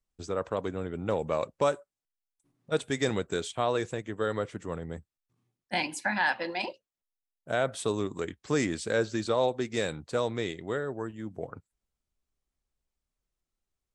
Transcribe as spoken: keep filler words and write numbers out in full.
that I probably don't even know about. But let's begin with this. Holly, thank you very much for joining me. Thanks for having me. Absolutely. Please, as these all begin, tell me, where were you born?